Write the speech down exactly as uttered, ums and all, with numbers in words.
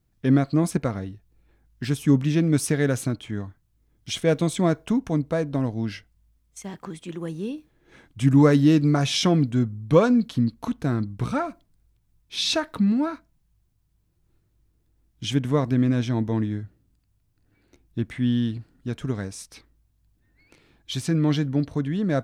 Et maintenant, c'est pareil. Je suis obligé de me serrer la ceinture. Je fais attention à tout pour ne pas être dans le rouge. C'est à cause du loyer ? Du loyer de ma chambre de bonne qui me coûte un bras. Chaque mois. Je vais devoir déménager en banlieue. Et puis, il y a tout le reste. J'essaie de manger de bons produits, mais à